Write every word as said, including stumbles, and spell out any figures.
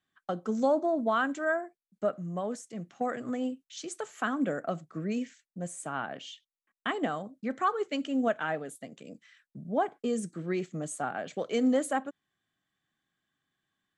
A global wanderer, but most importantly, she's the founder of Grief Massage. I know, you're probably thinking what I was thinking. What is Grief Massage? Well, in this episode,